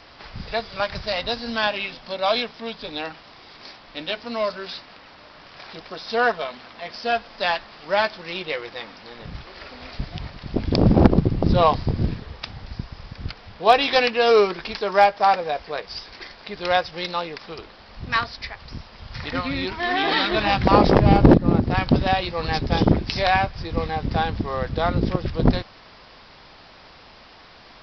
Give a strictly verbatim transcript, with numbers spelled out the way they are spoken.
It doesn't, like I say, it doesn't matter. You just put all your fruits in there in different orders to preserve them, except that rats would eat everything in it. So, what are you going to do to keep the rats out of that place? Keep the rats from eating all your food? Mouse traps. You don't, you, you're not going to have mouse traps. You don't have time for that. You don't have time for cats. You don't have time for dinosaurs. But